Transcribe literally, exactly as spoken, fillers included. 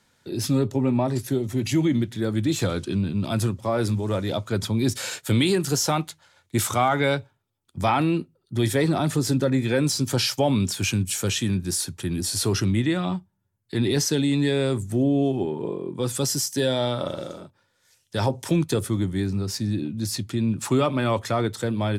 Ist nur eine Problematik für, für Jurymitglieder wie dich halt in, in einzelnen Preisen, wo da die Abgrenzung ist. Für mich interessant die Frage, wann, durch welchen Einfluss sind da die Grenzen verschwommen zwischen verschiedenen Disziplinen? Ist es Social Media in erster Linie? Wo, was, was ist der, der Hauptpunkt dafür gewesen, dass die Disziplinen, früher hat man ja auch klar getrennt, meine